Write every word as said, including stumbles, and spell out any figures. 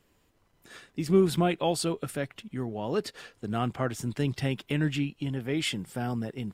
These moves might also affect your wallet. The nonpartisan think tank Energy Innovation found that in